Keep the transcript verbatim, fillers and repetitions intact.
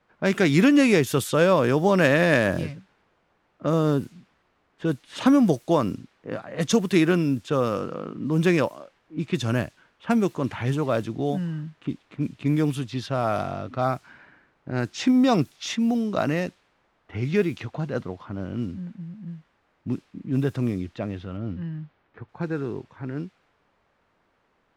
그러니까 이런 얘기가 있었어요. 요번에 예. 어, 저 사면복권 애초부터 이런 저 논쟁이 있기 전에 사면복권 다 해줘가지고 음. 기, 김, 김경수 지사가 어, 친명 친문 간의 대결이 격화되도록 하는 음, 음, 음. 윤 대통령 입장에서는 음. 격화되도록 하는